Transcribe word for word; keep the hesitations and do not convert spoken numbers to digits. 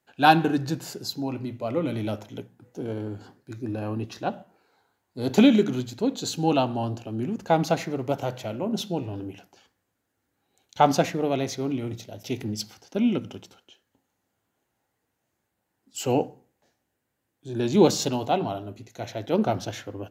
ለአንድ ድርጅት ስሞል የሚባለው ለሌላ ትልቅ ቢግ ላይሆን ይችላል ትልልቅ ድርጅቶች ስሞል አማውንት ነው የሚሉት ከ50 ሺህ ብር በታች ያለውን ስሞል ነው የሚሉት ከ50 ሺህ ብር በላይ ሲሆን ሊሆን ይችላል ቼክ የሚጽፉት ትልልቅ ድርጅቶች ሶ ስለዚህ ወስነውታል ማለት ነው ፒቲ ካሻቸውን ከ50 ሺህ ብር